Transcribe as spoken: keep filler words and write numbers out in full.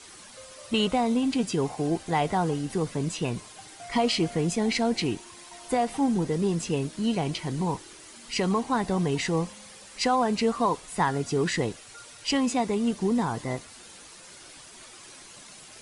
李旦拎着酒壶来到了一座坟前，开始焚香烧纸，在父母的面前依然沉默，什么话都没说。烧完之后洒了酒水，剩下的一股脑的